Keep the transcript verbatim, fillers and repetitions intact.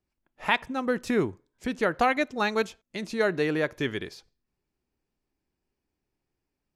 Hack number two. Fit your target language into your daily activities.